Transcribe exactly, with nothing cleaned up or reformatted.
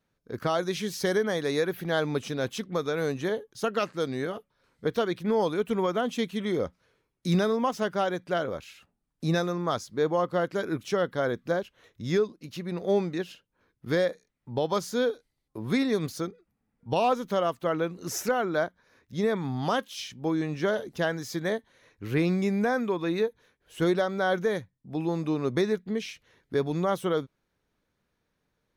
Kardeşi Serena ile yarı final maçına çıkmadan önce sakatlanıyor. Ve tabii ki ne oluyor? Turnuvadan çekiliyor. İnanılmaz hakaretler var. İnanılmaz. Ve bu hakaretler ırkçı hakaretler. Yıl iki bin on bir ve babası Williams'ın bazı taraftarların ısrarla yine maç boyunca kendisine renginden dolayı söylemlerde bulunduğunu belirtmiş ve bundan sonra